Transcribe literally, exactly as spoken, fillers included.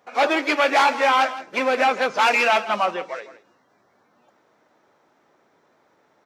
कद्र की वजह की वजह से सारी रात नमाजें पढ़ी।